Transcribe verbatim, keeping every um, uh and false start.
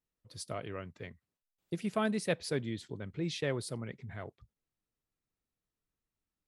to start your own thing. If you find this episode useful, then please share with someone it can help.